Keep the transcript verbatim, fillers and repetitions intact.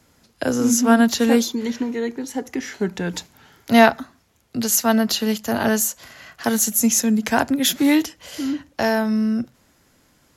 Also mhm. es war natürlich... Es hat nicht nur geregnet, es hat geschüttet. Ja, das war natürlich dann alles... Hat uns jetzt nicht so in die Karten gespielt. Mhm. Ähm,